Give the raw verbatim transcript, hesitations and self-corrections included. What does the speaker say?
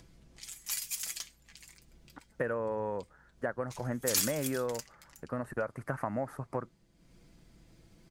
Pero ya conozco gente del medio, he conocido artistas famosos por